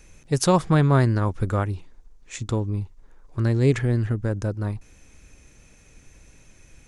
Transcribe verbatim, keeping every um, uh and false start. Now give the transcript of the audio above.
"It's off my mind now, Pegati," she told me, when I laid her in her bed that night.